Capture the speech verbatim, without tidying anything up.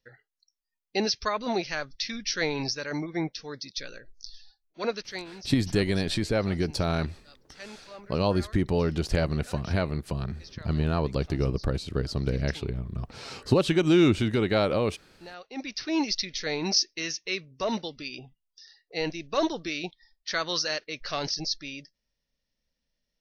In this problem, we have two trains that are moving towards each other. One of the trains... She's digging it. She's having a good time. Like, all these people are just having fun. Having fun. I mean, I would like to go to the Price is Right someday. Actually, I don't know. So what's she going to do? She's going to got... Oh. Now, in between these two trains is a bumblebee. And the bumblebee travels at a constant speed.